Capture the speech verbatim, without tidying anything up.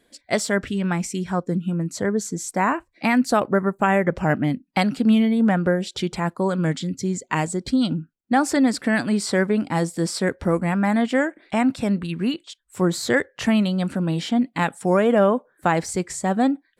S R P M I C Health and Human Services staff, and Salt River Fire Department, and community members to tackle emergencies as a team. Nelson is currently serving as the CERT Program Manager and can be reached for CERT training information at four eight zero, five six seven,